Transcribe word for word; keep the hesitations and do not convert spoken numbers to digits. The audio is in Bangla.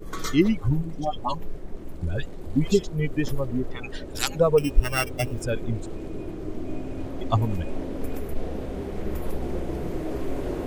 এই ঘূর্ণিঝড় আমপানের বিশেষ নির্দেশনা দিয়েছেন রাঙ্গাবালী থানার অফিসার ইনচার্জ আহমেদ।